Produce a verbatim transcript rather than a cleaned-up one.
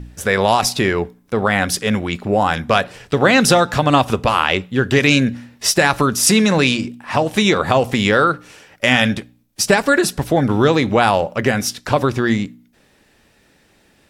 They lost to the Rams in week one, but the Rams are coming off the bye. You're getting Stafford seemingly healthy or healthier, and Stafford has performed really well against cover three